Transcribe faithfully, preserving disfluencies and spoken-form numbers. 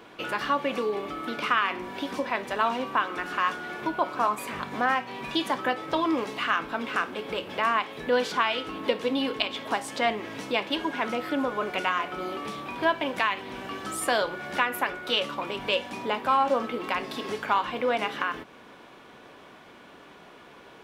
จะเข้าไปดูนิทานที่ครูแพมจะเล่าให้ฟังนะคะผู้ปกครองสามารถที่จะกระตุ้นถามคำถามเด็กๆได้โดยใช้ ดับเบิลยู เอช question อย่างที่ครูแพมได้ขึ้นมาบนกระดานนี้เพื่อเป็นการเสริมการสังเกตของเด็กๆและก็รวมถึงการคิดวิเคราะห์ให้ด้วยนะคะ